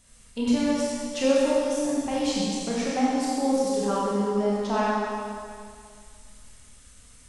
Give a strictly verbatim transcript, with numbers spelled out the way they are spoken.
Interest, cheerfulness, and patience are tremendous forces to help them with their child.